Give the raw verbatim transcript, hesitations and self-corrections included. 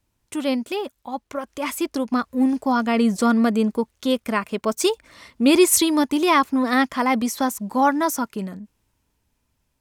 रेस्टुरेन्टले अप्रत्याशित रूपमा उनको अगाडि जन्मदिनको केक राखेपछि मेरी श्रीमतीले आफ्नो आँखालाई विश्वास गर्न सकिनन्।